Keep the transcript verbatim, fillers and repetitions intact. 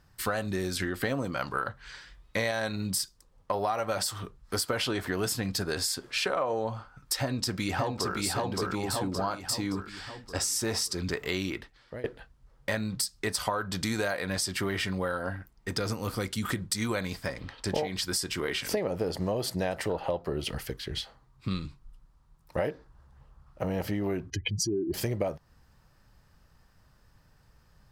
friend is or your family member. And a lot of us, especially if you're listening to this show, tend to be helpers, to be helpers, individuals who want to assist and to aid. Right. And it's hard to do that in a situation where it doesn't look like you could do anything to well, change the situation. Think about this. Most natural helpers are fixers. Hmm. Right? I mean, if you were to consider, if you think about